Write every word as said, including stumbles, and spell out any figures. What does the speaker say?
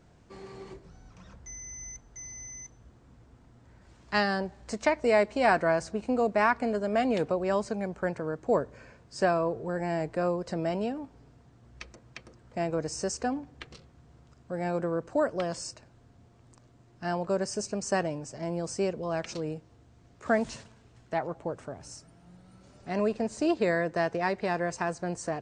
And to check the I P address, we can go back into the menu, but we also can print a report. So we're going to go to Menu, we're going to go to System, we're going to go to Report List, and we'll go to System Settings, and you'll see it will actually print that report for us. And we can see here that the I P address has been set